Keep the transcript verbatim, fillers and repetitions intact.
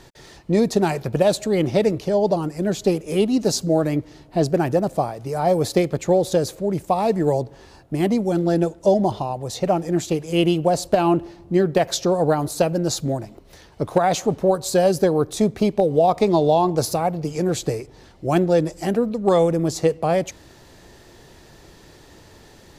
New tonight, the pedestrian hit and killed on Interstate eighty this morning has been identified. The Iowa State Patrol says forty-five-year-old Mandy Winland of Omaha was hit on Interstate eighty westbound near Dexter around seven this morning. A crash report says there were two people walking along the side of the interstate. Winland entered the road and was hit by a truck.